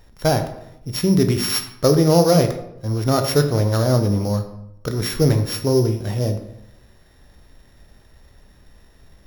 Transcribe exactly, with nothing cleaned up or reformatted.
In fact, it seemed to be spouting all right, and was not circling around anymore, but was swimming slowly ahead.